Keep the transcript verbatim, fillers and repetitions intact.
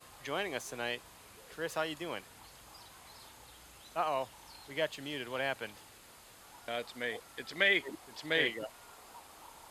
for joining us tonight. Chris, how you doing? Uh-oh, we got you muted. What happened? Uh, it's me. It's me. It's me.